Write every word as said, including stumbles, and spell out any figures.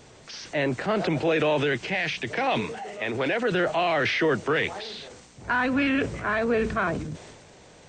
and contemplate all their cash to come. And whenever there are short breaks... I will, I will try.